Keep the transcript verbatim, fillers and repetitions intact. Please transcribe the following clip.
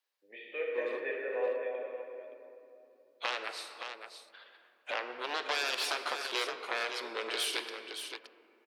Aynen, aynen. Yani buna bayağı işten katılıyorum. Hayatım boyunca sürekli, sürekli.